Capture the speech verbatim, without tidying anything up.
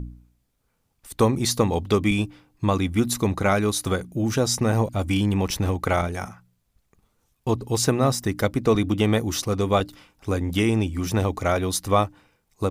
V tom istom období mali v Judskom kráľovstve úžasného a výnimočného kráľa. Od osemnástej kapitoly budeme už sledovať len dejiny Južného kráľovstva,